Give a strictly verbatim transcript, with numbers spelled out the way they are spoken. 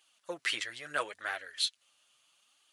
Oh, Peter, you know it matters.